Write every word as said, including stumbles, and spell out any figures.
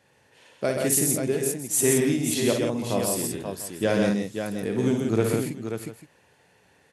Ben kesinlikle, kesinlikle sevdiğin işi yapmanı tavsiye ederim. Yani, yani e, bugün grafik grafik